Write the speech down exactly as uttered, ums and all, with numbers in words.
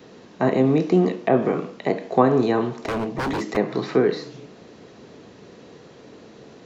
I am meeting Abram at Kwan Yam Theng Buddhist Temple first.